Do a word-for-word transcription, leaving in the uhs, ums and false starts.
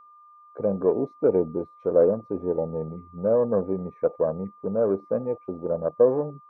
Kręgouste ryby, strzelające zielonymi, neonowymi światłami, płynęły sennie przez granatową,